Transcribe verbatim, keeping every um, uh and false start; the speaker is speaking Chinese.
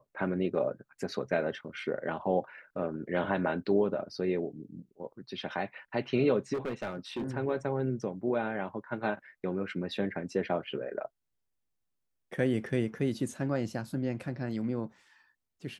他们那个在所在的城市，然后嗯人还蛮多的，所以我我就是还还挺有机会想去参观参观总部啊，然后看看有没有什么宣传介绍之类的。可以可以可以去参观一下，顺便看看有没有就是